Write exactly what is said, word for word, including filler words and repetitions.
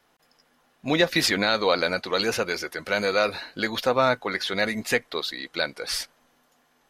Muy aficionado a la naturaleza desde temprana edad, le gustaba coleccionar insectos y plantas.